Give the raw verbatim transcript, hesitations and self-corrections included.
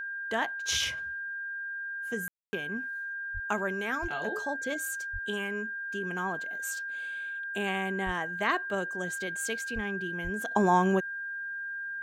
Dutch physician, a renowned oh. occultist and demonologist. And uh, that book listed sixty-nine demons along with